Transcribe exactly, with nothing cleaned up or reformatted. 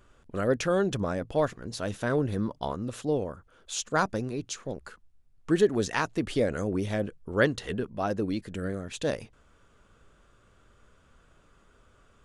When I returned to my apartments, I found him on the floor, strapping a trunk. Bridget was at the piano we had rented by the week during our stay.